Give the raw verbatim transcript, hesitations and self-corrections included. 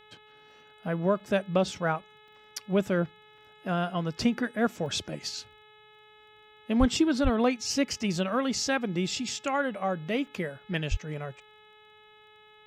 I worked that bus route with her uh, on the Tinker Air Force Base. And when she was in her late sixties and early seventies, she started our daycare ministry in our church.